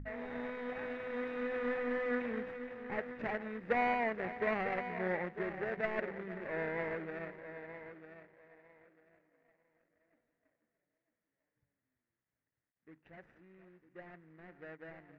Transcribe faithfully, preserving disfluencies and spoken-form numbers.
از کنزان تو هم معجزه برمی آید. به کسی دم نزدم